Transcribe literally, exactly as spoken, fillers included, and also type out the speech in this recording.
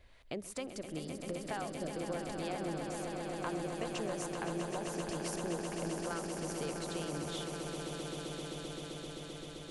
Instinctively, they felt that they were to be enemies, and the bitterest animosity spoke in the glances they exchanged.